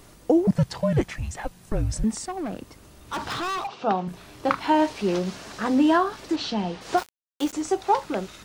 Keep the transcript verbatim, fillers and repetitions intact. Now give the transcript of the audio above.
All the toiletries have frozen solid. Apart from the perfume and the aftershave. But is this a problem?